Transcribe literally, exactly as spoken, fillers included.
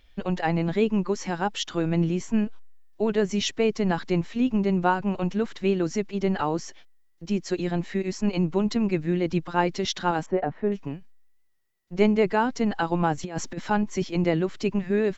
und einen Regenguss herabströmen ließen, oder sie spähte nach den fliegenden Wagen und Luftvelocipeden aus, die zu ihren Füßen in buntem Gewühle die breite Straße erfüllten. Denn der Garten Aromasias befand sich in der luftigen Höhe